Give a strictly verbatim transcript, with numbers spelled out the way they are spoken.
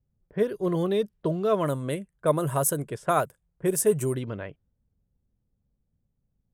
फिर उन्होंने तूंगा वणम में कमल हासन के साथ फिर से जोड़ी बनाई।